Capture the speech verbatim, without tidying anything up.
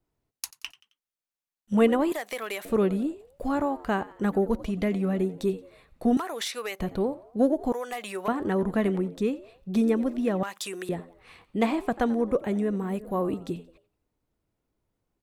Mwena wa irathĩro rĩa bũrũri kwaroka na gũgũtinda riũa rĩingĩ. Kuma rũciũ wetatũ gũgũkorwo na riũa na ũrugarĩ mũingĩ nginya mũthia wa kiumia. Na he bata mũndũ anyue maĩ kwa ũingĩ.